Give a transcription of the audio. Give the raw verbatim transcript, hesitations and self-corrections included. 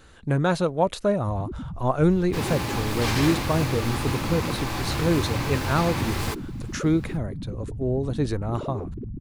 no matter what they are, are only effectual when used by him for the purpose of disclosing, in our view, the true character of all that is in our heart.